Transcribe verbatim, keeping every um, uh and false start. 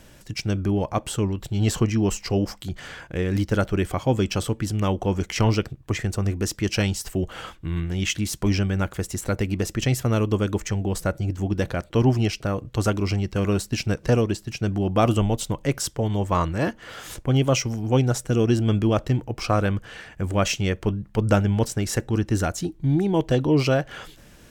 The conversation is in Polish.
było absolutnie, nie schodziło z czołówki literatury fachowej, czasopism naukowych, książek poświęconych bezpieczeństwu. Jeśli spojrzymy na kwestię strategii bezpieczeństwa narodowego w ciągu ostatnich dwóch dekad, to również to, to zagrożenie terrorystyczne, terrorystyczne było bardzo mocno eksponowane, ponieważ wojna z terroryzmem była tym obszarem właśnie pod, poddanym mocnej sekurytyzacji, mimo tego, że